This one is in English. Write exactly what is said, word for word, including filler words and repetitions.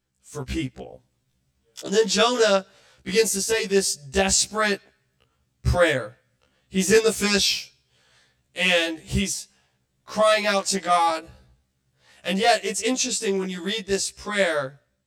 for people. And then Jonah begins to say this desperate prayer. He's in the fish, and he's crying out to God. And yet, it's interesting when you read this prayer,